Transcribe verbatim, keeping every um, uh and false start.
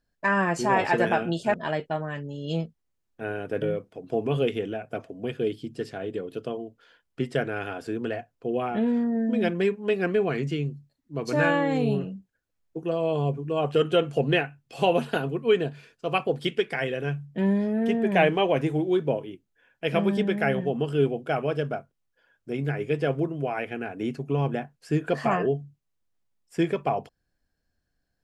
อ่าใช่นึกออกอาจจะแบบใช่ไหมฮะมีแค่อะไรประมาณนี้อ่าแต่เดิมผมผมก็เคยเห็นแหละแต่ผมไม่เคยคิดจะใช้เดี๋ยวจะต้องพิจารณาหาซื้อมาแล้วเพราะว่าอืไม่งั้นไม่มไม่งั้นไม่ไหวจริงๆแบบใชมานั่ง่ ทุกรอบทุกรอบจนจนผมเนี่ยพอมาถามคุณอุ้ยเนี่ยสักพักผมคิดไปไกลแล้วนะอืคิดไปไกลมากมกว่าที่คุณอุ้ยบอกอีกไอ้อืคำว่าคิดไปไกลของผมก็มคือผมกะว่าจะแบบไหนๆก็จะวุ่นวายขนาดนี้ทุกรอบแล้วซื้อกระเป๋าค่ะซื้อกระเป๋า